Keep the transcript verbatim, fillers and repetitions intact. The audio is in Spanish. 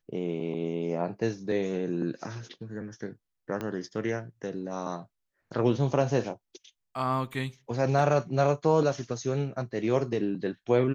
eh, antes del, ah, ¿cómo se llama este plazo de la historia? De la Revolución Francesa. Ah, ok. O sea, narra, narra toda la situación anterior del, del pueblo